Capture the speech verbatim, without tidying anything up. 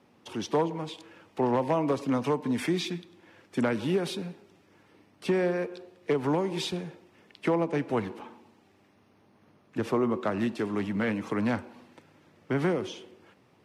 Ο Χριστός μας, προσλαμβάνοντας την ανθρώπινη φύση, την αγίασε και ευλόγησε και όλα τα υπόλοιπα. Γι' αυτό λέμε καλή και ευλογημένη χρονιά. Βεβαίως,